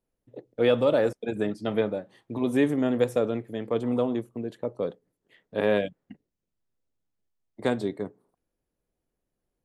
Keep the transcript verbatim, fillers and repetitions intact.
Eu ia adorar esse presente, na verdade. Inclusive, meu aniversário do ano que vem pode me dar um livro com dedicatória. É, fica a dica.